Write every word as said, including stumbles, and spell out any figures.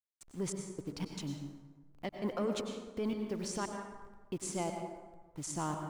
listened with attention. And when Ojin finished the recital, it said, the sigh.